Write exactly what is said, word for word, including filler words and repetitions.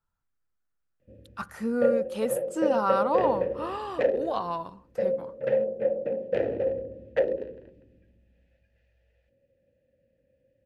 아, 그 게스트 하러? 우와, 대박.